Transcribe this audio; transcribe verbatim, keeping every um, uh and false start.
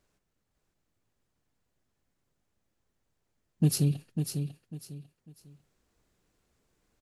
그치, 그치, 그치, 그치.